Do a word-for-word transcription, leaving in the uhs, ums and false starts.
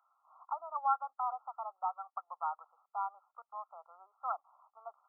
ay nanawagan para sa karagdagang pagbabago sa Spanish Football Federation na nag